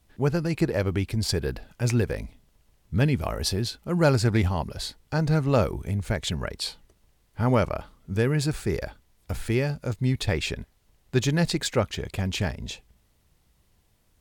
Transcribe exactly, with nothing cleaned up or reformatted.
whether they could ever be considered as living. Many viruses are relatively harmless and have low infection rates. However, there is a fear, a fear of mutation. The genetic structure can change.